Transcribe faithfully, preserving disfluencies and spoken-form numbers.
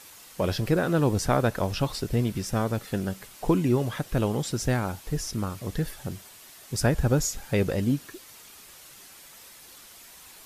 وعلشان كده انا لو بساعدك او شخص تاني بيساعدك في انك كل يوم حتى لو نص ساعة تسمع وتفهم، وساعتها بس هيبقى ليك